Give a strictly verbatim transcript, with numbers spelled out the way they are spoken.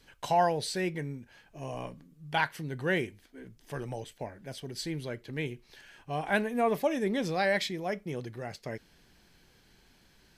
Carl Sagan uh, back from the grave for the most part. That's what it seems like to me. Uh, and, you know, the funny thing is, is I actually like Neil deGrasse Tyson.